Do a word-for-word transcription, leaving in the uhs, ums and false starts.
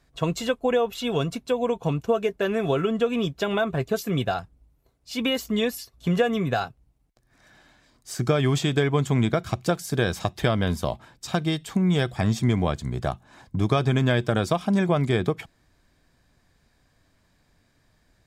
정치적 고려 없이 원칙적으로 검토하겠다는 원론적인 입장만 밝혔습니다. 씨비에스 뉴스 김재환입니다. 스가 요시히데 일본 총리가 갑작스레 사퇴하면서 차기 총리에 관심이 모아집니다. 누가 되느냐에 따라서 한일 관계에도